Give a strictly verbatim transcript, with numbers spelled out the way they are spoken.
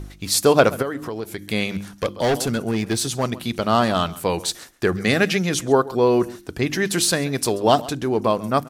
He still had a very prolific game, but ultimately, this is one to keep an eye on, folks. They're managing his workload. The Patriots are saying it's a lot to do about nothing.